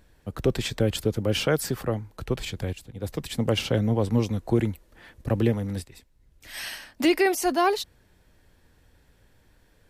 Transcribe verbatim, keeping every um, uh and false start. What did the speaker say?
Кто-то считает, что это большая цифра, кто-то считает, что недостаточно большая, но, возможно, корень проблемы именно здесь. Двигаемся дальше.